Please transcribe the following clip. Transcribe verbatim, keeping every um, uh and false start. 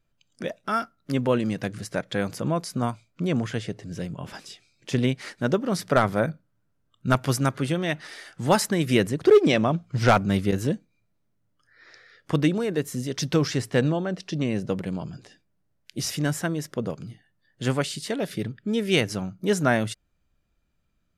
Mówię, a nie boli mnie tak wystarczająco mocno, nie muszę się tym zajmować. Czyli na dobrą sprawę, na, na poziomie własnej wiedzy, której nie mam, żadnej wiedzy, podejmuję decyzję, czy to już jest ten moment, czy nie jest dobry moment. I z finansami jest podobnie, że właściciele firm nie wiedzą, nie znają się